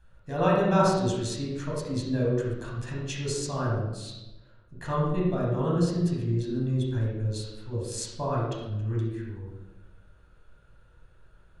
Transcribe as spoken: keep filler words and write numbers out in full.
The Allied ambassadors received Trotsky's note with contemptuous silence, accompanied by anonymous interviews in the newspapers full of spite and ridicule.